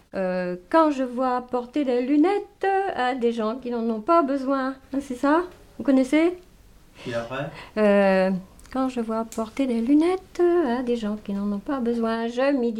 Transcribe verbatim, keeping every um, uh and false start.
Euh, quand je vois porter des lunettes à des gens qui n'en ont pas besoin. C'est ça? Vous connaissez? Et après euh, Quand je vois porter des lunettes à des gens qui n'en ont pas besoin, je m'y dis.